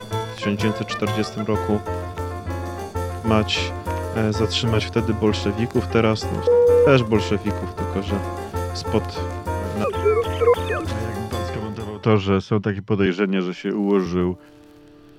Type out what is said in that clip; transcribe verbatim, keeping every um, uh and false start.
w tysiąc dziewięćset czterdziestym roku mać e, zatrzymać wtedy bolszewików, teraz no, też bolszewików, tylko że spod... Na... Jak pan skomentował to, że są takie podejrzenia, że się ułożył